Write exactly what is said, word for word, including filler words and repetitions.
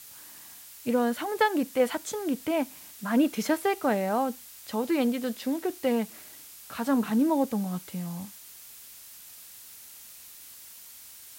이런 성장기 때, 사춘기 때 많이 드셨을 거예요. 저도 옌디도 중학교 때 가장 많이 먹었던 것 같아요.